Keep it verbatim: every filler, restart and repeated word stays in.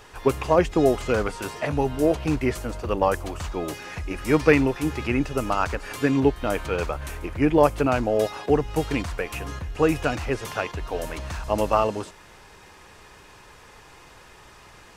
We're close to all services and we're walking distance to the local school. If you've been looking to get into the market, then look no further. If you'd like to know more or to book an inspection, please don't hesitate to call me. I'm available